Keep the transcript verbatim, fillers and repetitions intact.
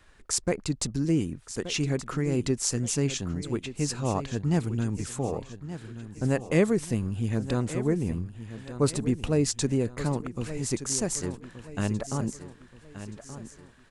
expected to believe that she had created sensations which his heart had never known before, and that everything he had done for William was to be placed to the account of his excessive and un...